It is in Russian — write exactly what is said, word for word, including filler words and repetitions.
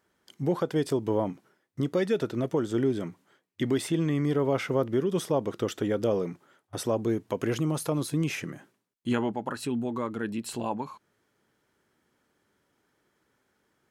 Бог ответил бы вам: «Не пойдет это на пользу людям, ибо сильные мира вашего отберут у слабых то, что я дал им, а слабые по-прежнему останутся нищими». Я бы попросил Бога оградить слабых.